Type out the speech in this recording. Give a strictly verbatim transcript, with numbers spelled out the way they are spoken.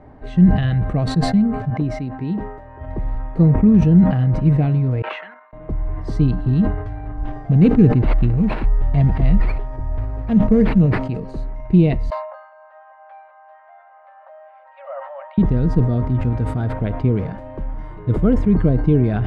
and processing, D C P, conclusion and evaluation, C E, manipulative skills, M S, and personal skills, P S. Here are more details about each of the five criteria. The first three criteria